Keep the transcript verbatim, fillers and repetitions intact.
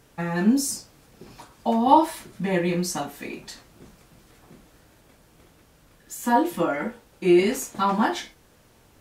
grams of barium sulfate. Sulfur is how much?